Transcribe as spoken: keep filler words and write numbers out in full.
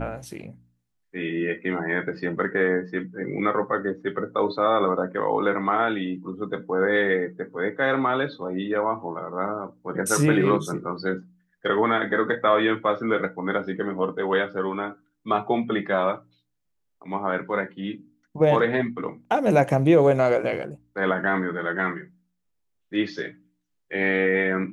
Ah, sí. Sí, es que imagínate, siempre que siempre una ropa que siempre está usada, la verdad que va a oler mal e incluso te puede, te puede caer mal eso ahí abajo, la verdad, podría ser Sí, peligroso. sí. Entonces, creo que una, creo que estaba bien fácil de responder, así que mejor te voy a hacer una más complicada. Vamos a ver por aquí. Por Bueno, ejemplo, ah, me la cambió. Bueno, hágale, hágale. te la cambio, te la cambio. Dice, eh,